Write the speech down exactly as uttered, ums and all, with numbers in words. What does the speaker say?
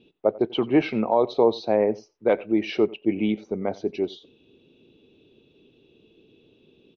but the tradition also says that we should believe the messages